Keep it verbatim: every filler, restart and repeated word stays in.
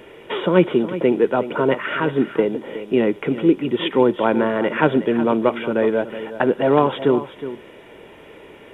exciting to think that our planet hasn't been, you know, completely destroyed by man. It hasn't been run roughshod over, and that there are still